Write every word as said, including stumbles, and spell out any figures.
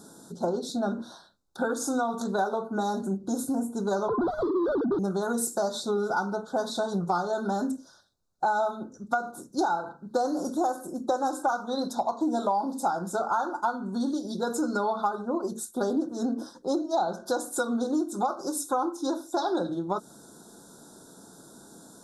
and personal development and business development in a very special under pressure environment. Um, but yeah, then it has. Then I start really talking a long time. So I'm I'm really eager to know how you explain it in in yeah just some minutes. What is Frontier Family? What